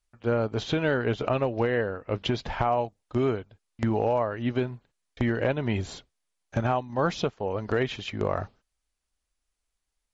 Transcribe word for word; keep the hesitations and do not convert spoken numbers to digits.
the, the sinner is unaware of just how good you are, even to your enemies, and how merciful and gracious you are.